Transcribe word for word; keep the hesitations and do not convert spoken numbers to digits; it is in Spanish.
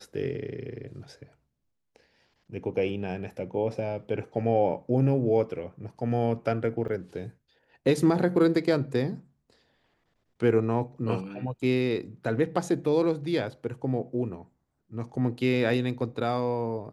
de, no sé, de cocaína en esta cosa, pero es como uno u otro, no es como tan recurrente. Es más recurrente que antes, pero no, no es como Uy, que, tal vez pase todos los días, pero es como uno. No es como que hayan encontrado